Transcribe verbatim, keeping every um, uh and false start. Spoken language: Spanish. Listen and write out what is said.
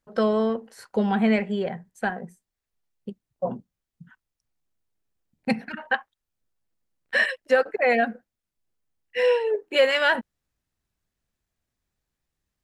todo con más energía, ¿sabes? Y con- Yo creo. Tiene más